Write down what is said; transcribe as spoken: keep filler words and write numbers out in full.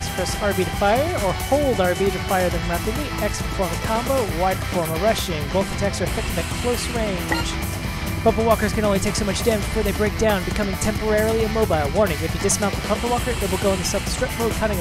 Press R B to fire, or hold R B to fire them rapidly. X to perform a combo, Y to perform a rushing. Both attacks are effective at close range. Pumpkin Walkers can only take so much damage before they break down, becoming temporarily immobile. Warning, if you dismount the Pumpkin Walker, it will go into self-destruct mode, cutting